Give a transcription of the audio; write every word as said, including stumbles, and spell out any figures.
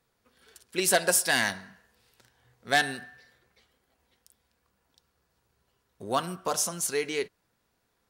Please understand, when one person's radiation